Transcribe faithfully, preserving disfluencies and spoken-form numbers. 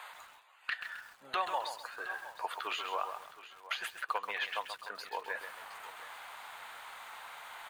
Do Moskwy, powtórzyła, wszystko mieszcząc w tym słowie.